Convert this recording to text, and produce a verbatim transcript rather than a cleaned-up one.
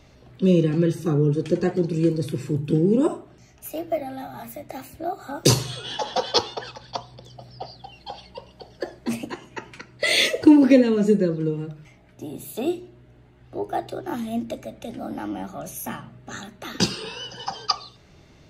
Mírame el favor, usted está construyendo su futuro. Sí, pero la base está floja. ¿Cómo que la base está floja? Sí, sí. Búscate una gente que tenga una mejor zapata.